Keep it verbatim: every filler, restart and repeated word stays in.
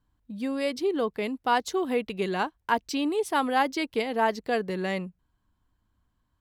Yuezhi लोकनि पाछू हटि गेलाह आ चीनी साम्राज्यकेँ राजकर देलनि।